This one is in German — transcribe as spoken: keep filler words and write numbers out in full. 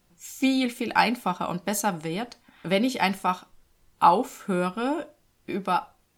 viel, viel einfacher und besser wird, wenn ich einfach aufhöre, über